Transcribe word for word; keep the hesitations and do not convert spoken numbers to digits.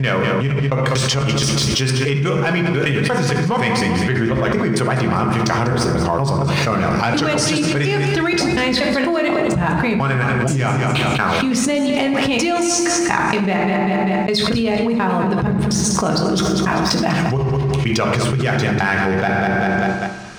No, you know, just, just it, I mean, it's more things, because I think we took my team on fifty percent of Cardinals on the, oh no, I took, so you but give it, three nice different, what is that? Cream. One and a half, yeah, yeah, yeah. You said you and can't still stop in bed, it's pretty, yeah, we follow the pump close, out to that. We don't, because we have to angle that.